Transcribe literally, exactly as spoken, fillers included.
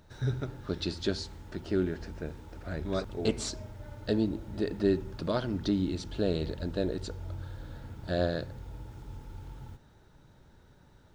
which is just peculiar to the, the pipes. What? It's, I mean, the, the the bottom D is played, and then it's. Uh,